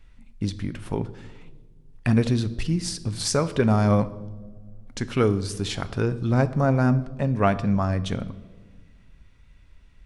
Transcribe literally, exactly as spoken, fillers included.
is beautiful, and it is a piece of self-denial to close the shutter, light my lamp, and write in my journal.